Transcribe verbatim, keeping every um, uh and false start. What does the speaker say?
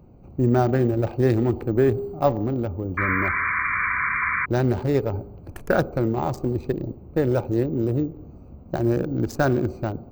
بما بين لحييه ومنكبيه عظم له الجنة، لأن حقيقة تتأتى المعاصي من شيئين بين اللحيين اللي هي يعني لسان الإنسان